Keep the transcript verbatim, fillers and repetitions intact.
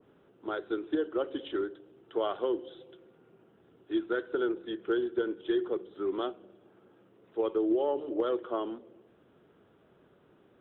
my sincere gratitude to our host, His Excellency President Jacob Zuma, for the warm welcome